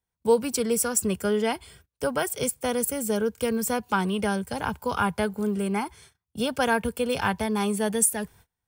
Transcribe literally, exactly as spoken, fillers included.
वो भी chilli sauce निकल जाए। तो बस इस तरह से ज़रूरत के अनुसार पानी डालकर आपको आटा गूंद लेना है। ये पराठों के लिए आटा ना ही ज़्यादा सख्त